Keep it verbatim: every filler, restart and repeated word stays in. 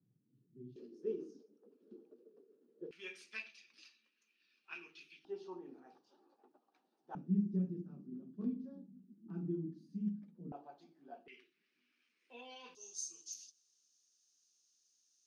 which is this, that we expected a notification in writing that these judges have been appointed and they would sit on a particular day. All those notifications